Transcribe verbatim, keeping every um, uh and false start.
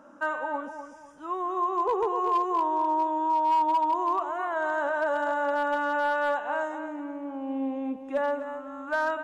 السوء أن كذب